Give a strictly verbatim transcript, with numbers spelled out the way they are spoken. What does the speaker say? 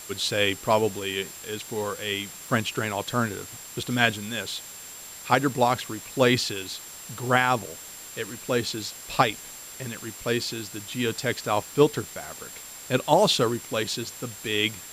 would say probably is for a French drain alternative. Just imagine this. Hydroblocks replaces gravel, it replaces pipe, and it replaces the geotextile filter fabric. It also replaces the big